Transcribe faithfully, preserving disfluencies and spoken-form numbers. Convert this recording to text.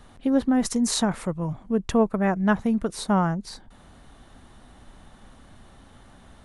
He was most insufferable, would talk about nothing but science.